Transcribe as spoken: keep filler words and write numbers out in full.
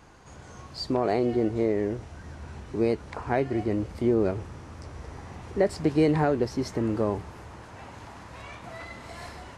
Small engine here with hydrogen fuel. Let's begin how the system go.